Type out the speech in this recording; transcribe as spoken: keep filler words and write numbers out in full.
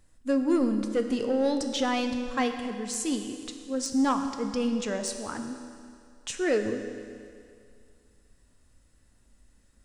The wound that the old giant pike had received was not a dangerous one. True,